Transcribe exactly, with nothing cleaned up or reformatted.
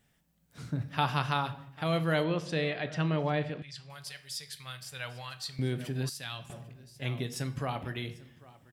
Ha ha ha. However, I will say I tell my wife at least once every six months that I want to move to the south and get some property.